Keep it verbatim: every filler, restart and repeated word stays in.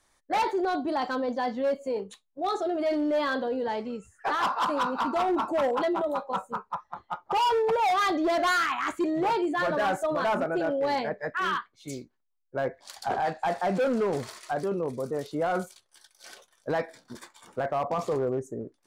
Let it not be like I'm exaggerating. Once only they lay hand on you like this, that thing, if you don't go, let me know what cause it. Don't lay hand nearby. As he laid his hand on someone, that's another thing. I, I think ah. she, like, I, I, I don't know, I don't know, but then she has, like, like our pastor will always say,